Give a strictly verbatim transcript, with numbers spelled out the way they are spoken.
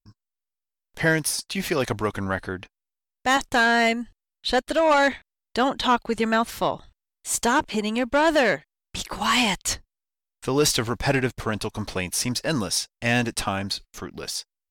Parents, do you feel like a broken record? Bath time. Shut the door. Don't talk with your mouth full. Stop hitting your brother. Be quiet. The list of repetitive parental complaints seems endless and at times fruitless.